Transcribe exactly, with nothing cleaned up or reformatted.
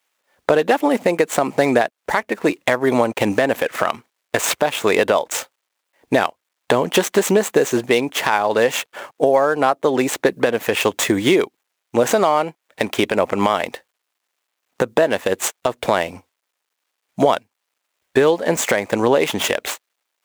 But I definitely think it's something that practically everyone can benefit from, especially adults. Now, don't just dismiss this as being childish or not the least bit beneficial to you. Listen on and keep an open mind. The benefits of playing. one. Build and strengthen relationships.